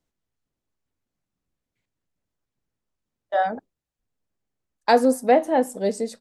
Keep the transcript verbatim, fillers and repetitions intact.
Ja. Also das Wetter ist richtig